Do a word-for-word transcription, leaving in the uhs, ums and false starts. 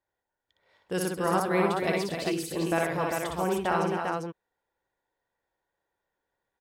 There's a broad range of expertise in BetterHelp's twenty thousand